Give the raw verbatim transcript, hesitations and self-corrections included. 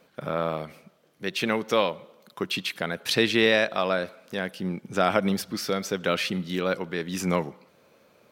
Většinou to kočička nepřežije, ale nějakým záhadným způsobem se v dalším díle objeví znovu.